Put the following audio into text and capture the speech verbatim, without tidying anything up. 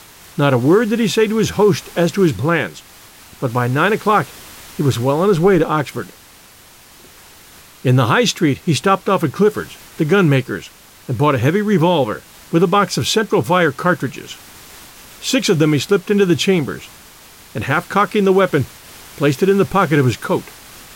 Not a word did he say to his host as to his plans, but by nine o'clock he was well on his way to Oxford. In the High Street he stopped off at Clifford's, the gunmaker's, and bought a heavy revolver with a box of central fire cartridges. Six of them he slipped into the chambers, and half cocking the weapon, placed it in the pocket of his coat.